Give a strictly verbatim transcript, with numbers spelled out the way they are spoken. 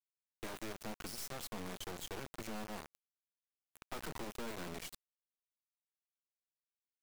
Yerde yatan kızı sarsmamaya çalışarak kucağına aldı. Arka koltuğa yerleşti.